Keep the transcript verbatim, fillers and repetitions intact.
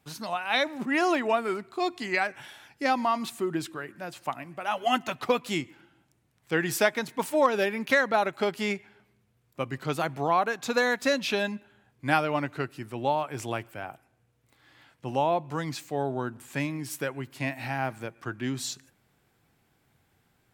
No, I really wanted the cookie. I, yeah, Mom's food is great. That's fine, but I want the cookie. thirty seconds before, they didn't care about a cookie, but because I brought it to their attention, now they want a cookie. The law is like that. The law brings forward things that we can't have that produce